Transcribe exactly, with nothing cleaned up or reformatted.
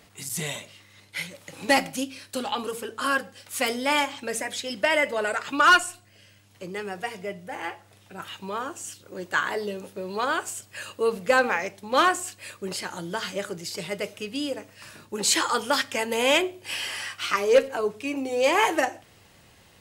ازاي؟ مجدي طول عمره في الارض فلاح، ما سابش البلد ولا راح مصر. انما بهجت بقى راح مصر واتعلم في مصر وفي جامعة مصر، وإن شاء الله هياخد الشهادة الكبيرة، وإن شاء الله كمان هيبقى وكيل نيابة.